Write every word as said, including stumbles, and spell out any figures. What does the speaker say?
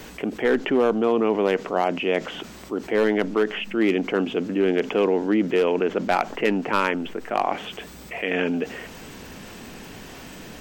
Compared to our mill and overlay projects, repairing a brick street in terms of doing a total rebuild is about ten times the cost. And